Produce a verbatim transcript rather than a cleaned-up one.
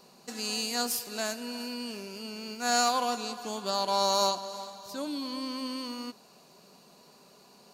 الذي يصلى النار الكبرى ثم